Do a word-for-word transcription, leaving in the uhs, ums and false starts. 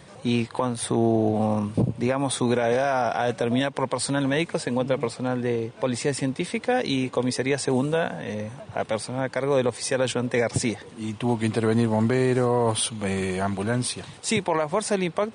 y con su, digamos, su gravedad a determinar por personal médico se encuentra personal de Policía Científica y Comisaría Segunda, eh, a personal a cargo del oficial ayudante García. ¿Y tuvo que intervenir bomberos, eh, ambulancia? Sí, por la fuerza del impacto